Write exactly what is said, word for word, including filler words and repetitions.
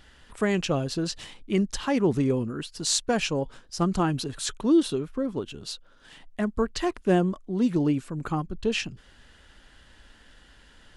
franchises entitle the owners to special, sometimes exclusive privileges, and protect them legally from competition.